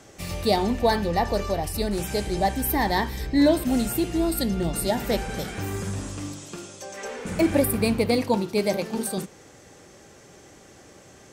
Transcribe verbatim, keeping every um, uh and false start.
que aun cuando la corporación esté privatizada, los municipios no se afecten. El presidente del Comité de Recursos